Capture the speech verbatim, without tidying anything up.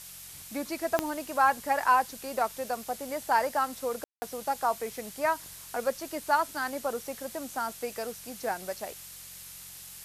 Duty खत्म होने के बाद घर आ चुके डॉक्टर दंपति ने सारे काम छोड़कर प्रसूता का ऑपरेशन किया और बच्चे की सांस न आने पर उसे कृत्रिम सांस देकर उसकी जान बचाई।